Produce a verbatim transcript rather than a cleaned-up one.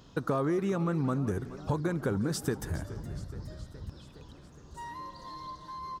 कावेरी अम्मन मंदिर होगनकल में स्थित है।